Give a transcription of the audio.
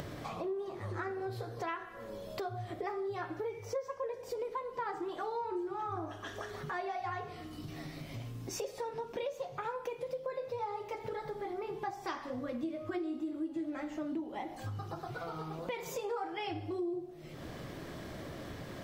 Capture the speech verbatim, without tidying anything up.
e mi hanno sottratto la mia preziosa collezione fantasmi. Oh no! Ai ai ai! Si sono presi anche tutti quelli che hai catturato per me in passato. Vuoi dire quelli di Luigi's Mansion due? Persino Rebu!